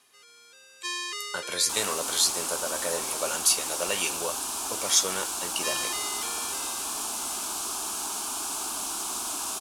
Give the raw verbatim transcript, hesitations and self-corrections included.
el president o la presidenta de l'Acadèmia Valenciana de la Llengua o persona en qui delegue.